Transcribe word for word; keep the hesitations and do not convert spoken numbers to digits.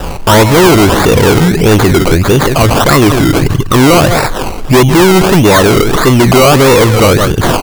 Although it is said, answered the princess, our solace is, unless you'll bring some water from the grotto of darkness.